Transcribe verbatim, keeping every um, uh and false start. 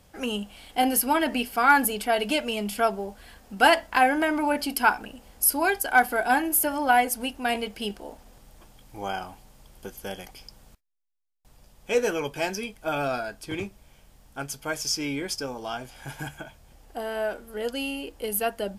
me, and this wannabe Fonzie tried to get me in trouble. But I remember what you taught me. Swords are for uncivilized, weak-minded people. Wow. Pathetic. Hey there, little pansy. Uh, Toonie. I'm surprised to see you're still alive. uh, really? Is that the